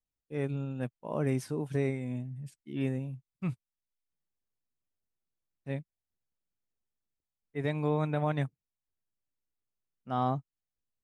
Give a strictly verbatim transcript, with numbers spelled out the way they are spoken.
Él es pobre y sufre, Skibidi. Sí. Y tengo un demonio. No.